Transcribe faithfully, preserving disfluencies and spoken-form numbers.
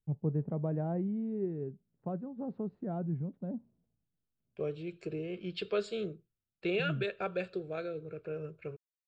para poder trabalhar e fazer uns associados juntos, né? Pode crer. E tipo assim, tem Hum. abe- aberto vaga agora pra, pra